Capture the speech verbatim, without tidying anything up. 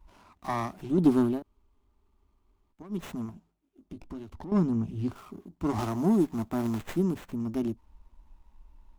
А люди виявляють помічними, підпорядкованими, їх програмують на певні цінності, моделі